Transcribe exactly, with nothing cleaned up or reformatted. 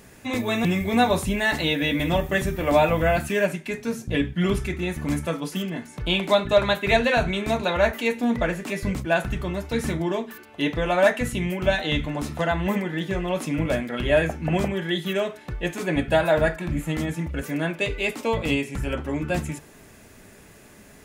Muy bueno, ninguna bocina eh, de menor precio te lo va a lograr hacer, así que esto es el plus que tienes con estas bocinas. En cuanto al material de las mismas, la verdad que esto me parece que es un plástico, no estoy seguro, eh, pero la verdad que simula eh, como si fuera muy muy rígido, no lo simula, en realidad es muy muy rígido. Esto es de metal, la verdad que el diseño es impresionante. Esto, eh, si se lo preguntan, si